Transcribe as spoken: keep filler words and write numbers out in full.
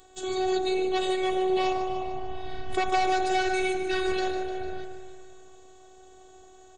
فقامت هذه الدولة